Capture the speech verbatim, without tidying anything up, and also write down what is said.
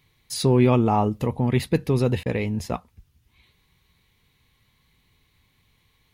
So io all'altro, con rispettosa deferenza.